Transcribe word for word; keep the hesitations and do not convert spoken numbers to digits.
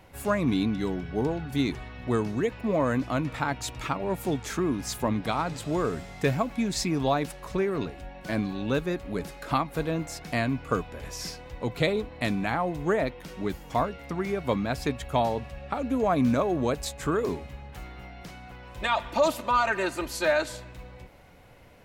Framing Your Worldview, where Rick Warren unpacks powerful truths from God's Word to help you see life clearly and live it with confidence and purpose. Okay, and now Rick with part three of a message called, How Do I Know What's True? Now, postmodernism says